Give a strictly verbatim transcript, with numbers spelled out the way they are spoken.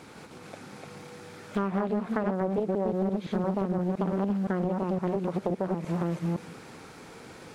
در حالی خانواده بی‌آزار شما در محیط عمل خانه در حال گفتگو هستند.